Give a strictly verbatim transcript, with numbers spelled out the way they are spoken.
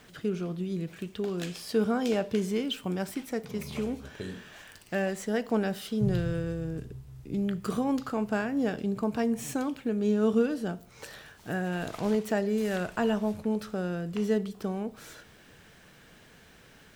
Aujourd'hui, il est plutôt euh, serein et apaisé. Je vous remercie de cette question. Euh, c'est vrai qu'on a fait une, une grande campagne, une campagne simple mais heureuse. Euh, on est allé euh, à la rencontre euh, des habitants.